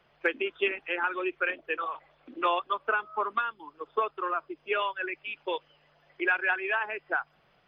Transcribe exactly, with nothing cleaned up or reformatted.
Fetiche es algo diferente, ¿no? No, nos transformamos nosotros, la afición, el equipo, y la realidad es esa.